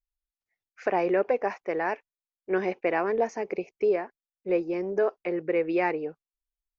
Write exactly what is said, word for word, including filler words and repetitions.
fray Lope Castelar nos esperaba en la sacristía, leyendo el breviario.